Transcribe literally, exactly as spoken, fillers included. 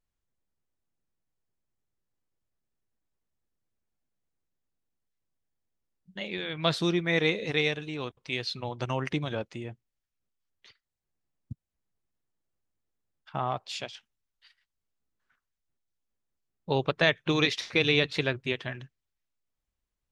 नहीं, मसूरी में रे, रेयरली होती है स्नो, धनोल्टी में हो जाती है। हाँ अच्छा। वो पता है टूरिस्ट के लिए अच्छी लगती है ठंड।